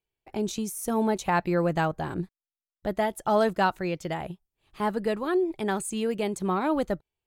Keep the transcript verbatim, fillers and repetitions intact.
and she's so much happier without them. But that's all I've got for you today. Have a good one, and I'll see you again tomorrow with a